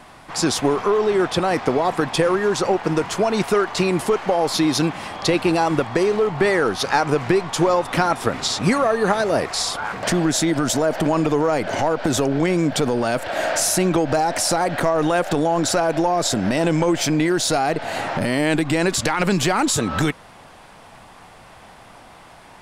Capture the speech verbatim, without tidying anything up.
Where earlier tonight the Wofford Terriers opened the twenty thirteen football season taking on the Baylor Bears out of the Big twelve Conference. Here are your highlights. Two receivers left, one to the right. Harp is a wing to the left. Single back, sidecar left alongside Lawson. Man in motion near side. And again, it's Donovan Johnson. Good.